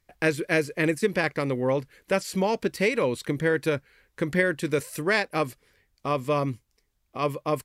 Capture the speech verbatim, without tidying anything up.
as as and its impact on the world, that's small potatoes compared to compared to the threat of of um of of